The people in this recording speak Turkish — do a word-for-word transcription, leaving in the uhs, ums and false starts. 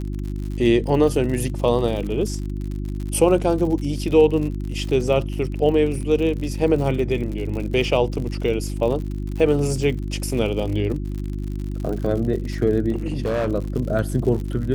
Ee, ondan sonra müzik falan ayarlarız. Sonra kanka bu iyi ki doğdun işte zart zurt o mevzuları biz hemen halledelim diyorum. Hani beş altı buçuk arası falan. Hemen hızlıca çıksın aradan diyorum. Kanka ben de şöyle bir şey ayarlattım. Ersin Korkut'u biliyor.